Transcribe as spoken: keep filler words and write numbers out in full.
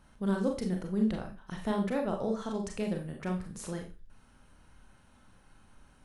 When I looked in at the window, I found Drebber all huddled together in a drunken sleep.